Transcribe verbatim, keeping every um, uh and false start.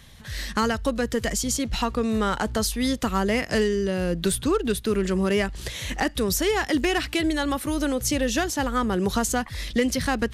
على قبة تأسيسي بحكم التصويت على الدستور دستور الجمهورية التونسية. البارح كان من المفروض أنه تصير الجلسة العامة المخصصة لانتخاب